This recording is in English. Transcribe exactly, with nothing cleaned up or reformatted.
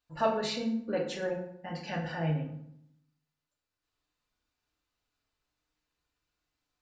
publishing, lecturing and campaigning.